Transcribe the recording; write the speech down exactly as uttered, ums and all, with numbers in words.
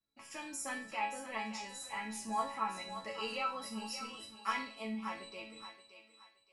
From some cattle ranches and small farming, the area was mostly uninhabited.